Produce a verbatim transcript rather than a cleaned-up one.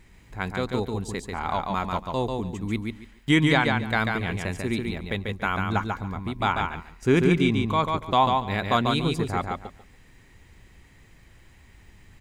ทางเจ้าตัวคุณเศรษฐาออกมาตอบโต้คุณชูวิทย์ยืนยันการบริหารแสนสิริเนี่ยเป็นไปตามหลักธรรมาภิบาลซื้อที่ดินก็ถูกต้องนะฮะตอนนี้คุณเศรษฐา